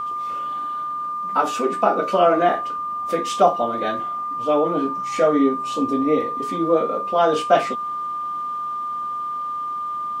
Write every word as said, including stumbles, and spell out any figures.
I've switched back the clarinet fixed stop on again, because I want to show you something here. If you uh, apply the special